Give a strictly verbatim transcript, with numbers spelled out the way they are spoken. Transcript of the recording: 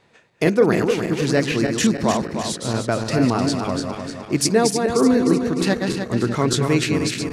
and the ranch, which is actually two properties, uh, about ten miles apart. It's now permanently protected under conservation.